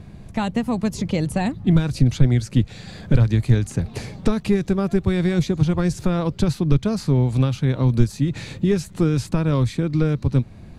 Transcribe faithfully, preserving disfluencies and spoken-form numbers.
K T V P trzy Kielce i Marcin Przemirski, Radio Kielce. Takie tematy pojawiają się, proszę Państwa, od czasu do czasu w naszej audycji. Jest stare osiedle, potem